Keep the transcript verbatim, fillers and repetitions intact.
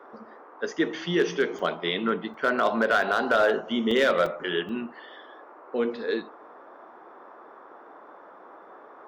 Es gibt vier Stück von denen und die können auch miteinander Dimere bilden. Und äh,